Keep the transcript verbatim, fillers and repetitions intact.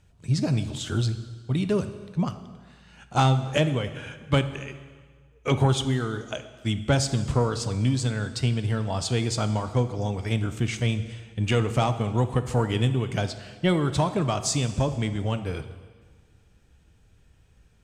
He's got an Eagles jersey. What are you doing? Come on. Um, anyway, but of course, we are the best in pro wrestling news and entertainment here in Las Vegas. I'm Mark Hoke, along with Andrew Fishfane and Joe DeFalco. And real quick before we get into it, guys, you know, we were talking about C M Punk maybe wanting to